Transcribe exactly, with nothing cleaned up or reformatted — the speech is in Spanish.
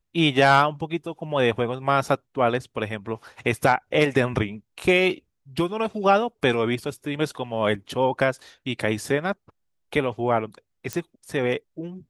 Y ya un poquito como de juegos más actuales, por ejemplo, está Elden Ring, que yo no lo he jugado, pero he visto streamers como el Chocas y Kaizena que lo jugaron. Ese se ve un